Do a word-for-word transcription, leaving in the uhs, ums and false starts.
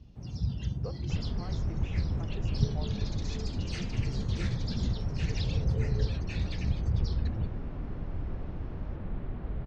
Don't be surprised if it touches upon it.